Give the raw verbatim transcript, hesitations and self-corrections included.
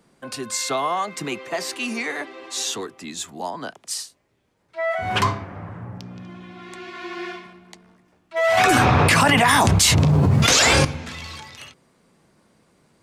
Haunted song to make pesky here? Sort these walnuts. Cut it out!